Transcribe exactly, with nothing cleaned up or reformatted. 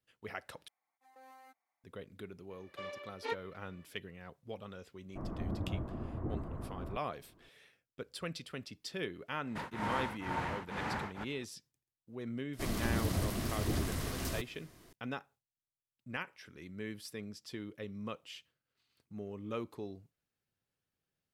we had COP, the great and good of the world, coming to Glasgow and figuring out what on earth we need to do to keep one point five alive. But twenty twenty-two, and in my view, over the next coming years, we're moving now from targeted implementation, and that naturally moves things to a much more local